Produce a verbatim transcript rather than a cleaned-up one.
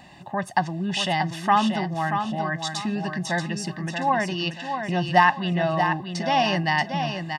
court's evolution, court's evolution from the Warren from Court the Warren to the conservative supermajority, you know, that we know that we know today, and that, today, you know, and that